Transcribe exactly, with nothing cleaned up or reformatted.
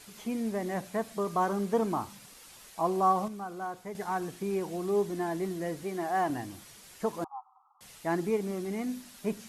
kin ve nefret barındırma. Allahümme la tec'al fi gulubina lillezine amenu. Çok önemli. Yani bir müminin hiç